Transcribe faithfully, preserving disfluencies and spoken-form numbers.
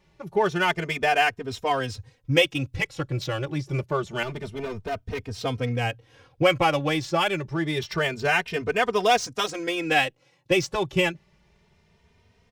Of course, they're not going to be that active as far as making picks are concerned, at least in the first round, because we know that that pick is something that went by the wayside in a previous transaction. But nevertheless, it doesn't mean that they still can't